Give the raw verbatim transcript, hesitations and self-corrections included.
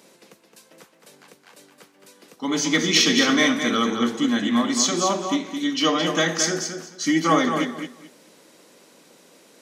Come si capisce chiaramente dalla copertina di Maurizio Dotti, il giovane Tex si ritrova in